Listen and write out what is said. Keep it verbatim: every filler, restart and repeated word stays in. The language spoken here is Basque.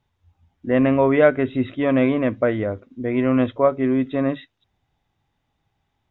Lehenengo biak ez zizkion egin epaileak, begirunezkoak iruditzen ez?